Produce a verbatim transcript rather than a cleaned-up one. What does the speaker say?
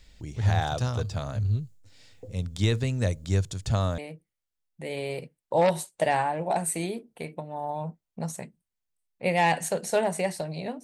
We, we have, have the time, the time. Mm-hmm. And giving that gift of time. De ostra, algo así, que como, no sé, era, so, solo hacía sonidos.